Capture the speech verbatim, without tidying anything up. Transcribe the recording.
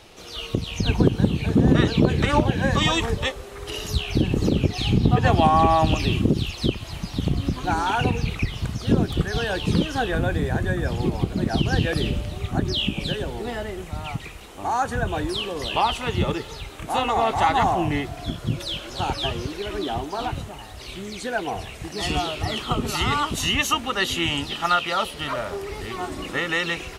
哎呦哎呦哎！没得王八的。那个这个这个要经常钓了的，他就要哦，那个要不来钓的，他就不该要哦。没要的啥？拉起来嘛有了。拉起来就要的，只要那个架架红的。哈，哎，你那个要嘛了，提起来嘛。技技术不得行，你看那标识的了，来来来来。